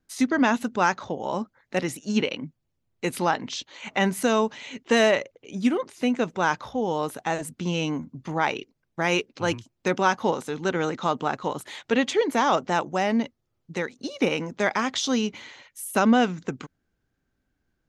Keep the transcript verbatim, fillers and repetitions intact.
supermassive black hole that is eating its lunch. And so the you don't think of black holes as being bright, right? Mm-hmm. Like they're black holes. They're literally called black holes. But it turns out that when they're eating, they're actually some of the